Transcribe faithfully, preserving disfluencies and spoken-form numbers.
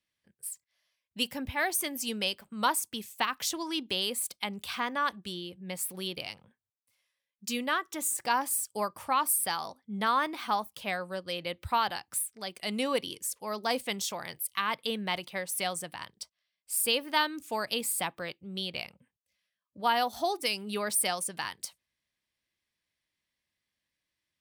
The comparisons you make must be factually based and cannot be misleading. Do not discuss or cross-sell non-healthcare related products like annuities or life insurance at a Medicare sales event. Save them for a separate meeting while holding your sales event.